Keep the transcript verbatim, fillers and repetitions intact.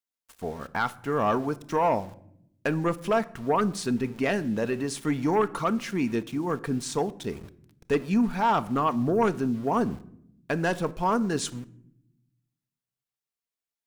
For after our withdrawal, and reflect once and again that it is for your country that you are consulting, that you have not more than one, and that upon this